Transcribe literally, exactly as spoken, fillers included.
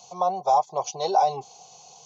Mann warf noch schnell einen